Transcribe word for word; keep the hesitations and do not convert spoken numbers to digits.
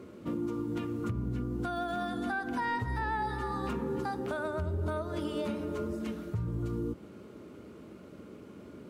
Oh, oh, oh, oh, yes.